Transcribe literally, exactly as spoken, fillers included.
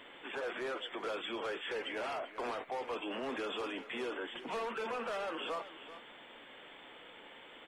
Os eventos que o Brasil vai sediar, como a Copa do Mundo e as Olimpíadas, vão demandar os